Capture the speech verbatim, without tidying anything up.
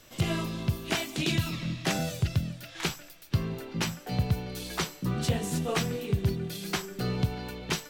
Just for you.